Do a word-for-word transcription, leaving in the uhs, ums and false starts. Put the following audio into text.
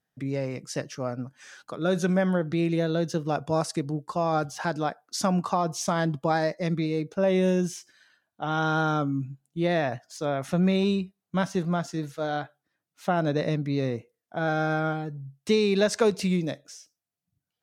B A, et cetera, and got loads of memorabilia, loads of like basketball cards. Had like some cards signed by N B A players. Um, yeah, so for me, massive, massive uh, fan of the N B A. Uh, D, let's go to you next.